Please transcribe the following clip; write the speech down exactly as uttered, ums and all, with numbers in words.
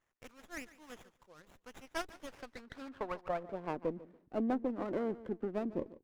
It was very foolish, of course, but she felt as if something painful was going to happen, and nothing on earth could prevent it.